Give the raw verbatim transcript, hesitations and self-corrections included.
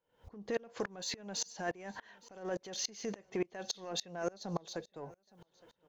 Conté la formació necessària per a l'exercici d'activitats relacionades amb el sector.